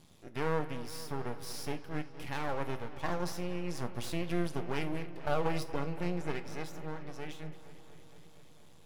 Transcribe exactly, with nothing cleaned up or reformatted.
there are these sort of sacred cow, whether they're policies or procedures, the way we've always done things that exist in an organization.